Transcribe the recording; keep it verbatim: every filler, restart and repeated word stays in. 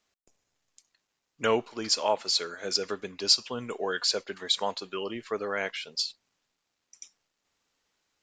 No police officer has ever been disciplined or accepted responsibility for their actions.